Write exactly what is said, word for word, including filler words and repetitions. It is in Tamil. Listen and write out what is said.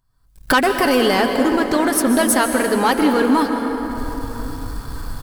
கடற்கரையில குடும்பத்தோட சுண்டல் சாப்பிடுறது மாதிரி வருமா?